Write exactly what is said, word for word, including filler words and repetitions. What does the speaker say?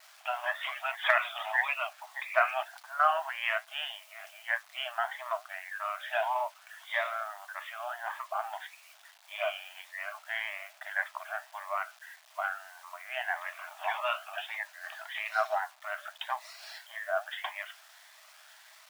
donde sí pasamos bueno porque estamos no y aquí y aquí máximo que lo sigo ya lo sigo y nos vamos y, y creo que, que las cosas pues van van muy bien a ver los siguientes sí no van perfecto y la presión